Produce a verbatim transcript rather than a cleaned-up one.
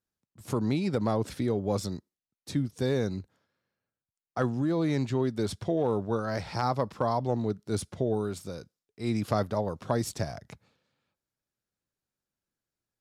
for me, the mouthfeel wasn't too thin. I really enjoyed this pour. Where I have a problem with this pour is that eighty-five dollars price tag.